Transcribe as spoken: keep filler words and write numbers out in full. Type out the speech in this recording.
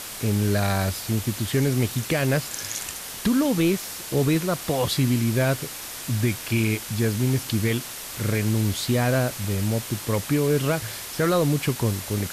en las instituciones mexicanas. ¿Tú lo ves o ves la posibilidad de que Yasmín Esquivel renunciara de motu propio, Ezra? Se ha hablado mucho con, con